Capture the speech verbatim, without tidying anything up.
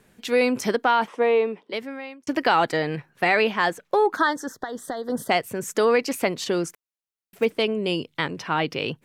Room to the bathroom, living room to the garden. Very has all kinds of space-saving sets and storage essentials. Everything neat and tidy.